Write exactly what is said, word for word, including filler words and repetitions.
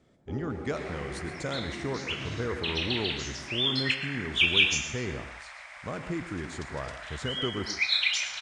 And your gut knows that time is short to prepare for a world that is four missed meals away from chaos. My Patriot Supply has helped over...